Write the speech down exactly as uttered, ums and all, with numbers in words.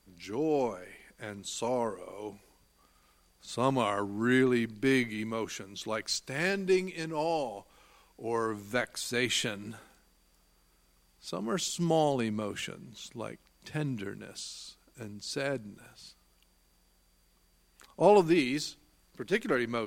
joy and sorrow. Some are really big emotions, like standing in awe or vexation. Some are small emotions, like tenderness and sadness. All of these particular emo-